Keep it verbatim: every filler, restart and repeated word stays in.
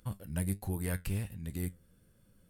na gĩkuũ gĩake nĩ